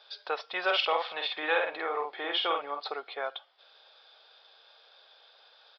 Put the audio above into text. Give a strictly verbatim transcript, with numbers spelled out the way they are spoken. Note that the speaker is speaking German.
dass dieser Stoff nicht wieder in die Europäische Union zurückkehrt.